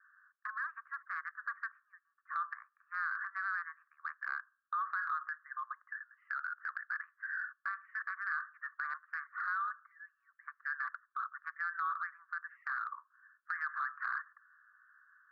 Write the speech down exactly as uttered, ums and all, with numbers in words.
I'm really interested. This is like such a unique topic. Yeah, I've never read anything like that. I'll find authors' name. I'll link to it in the show notes, everybody. I should, I did ask you this, but I'm curious, how do you pick your next book? Like, if you're not writing for the show, for your podcast,